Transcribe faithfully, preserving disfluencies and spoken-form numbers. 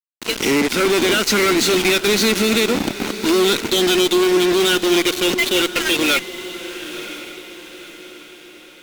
El aniversario lateral se realizó el día trece de febrero, donde no tuvimos ninguna comunicación sobre el particular.